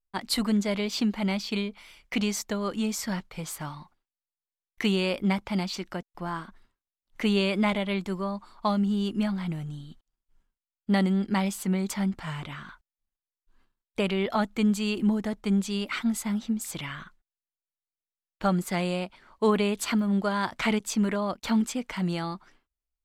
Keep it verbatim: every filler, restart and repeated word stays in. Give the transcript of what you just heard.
죽은 자를 심판하실 그리스도 예수 앞에서 그의 나타나실 것과 그의 나라를 두고 엄히 명하노니 너는 말씀을 전파하라. 때를 얻든지 못 얻든지 항상 힘쓰라. 범사에 오래 참음과 가르침으로 경책하며